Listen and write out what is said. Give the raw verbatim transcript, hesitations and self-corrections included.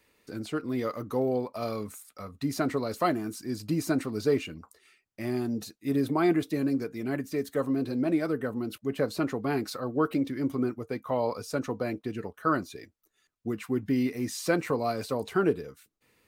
And certainly a, a goal of, of decentralized finance is decentralization. And it is my understanding that the United States government and many other governments which have central banks are working to implement what they call a central bank digital currency, which would be a centralized alternative